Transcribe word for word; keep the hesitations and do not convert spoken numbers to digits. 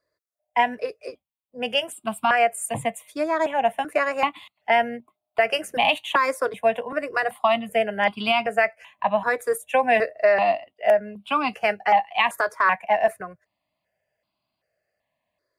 Ähm, i i mir ging's das war jetzt das ist jetzt vier Jahre her oder fünf Jahre her, ähm, da ging's mir echt scheiße und ich wollte unbedingt meine Freunde sehen und dann hat die Lea gesagt: „Aber heute ist Dschungel äh, ähm, Dschungelcamp, äh, erster Tag, Eröffnung.“